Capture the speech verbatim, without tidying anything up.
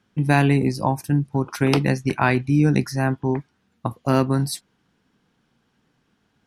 Valley is often portrayed as the ideal example of urban sprawl.